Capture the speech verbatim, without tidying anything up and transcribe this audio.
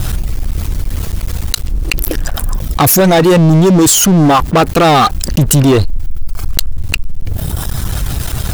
Afa ngadi ninge mesu mak patra titidia.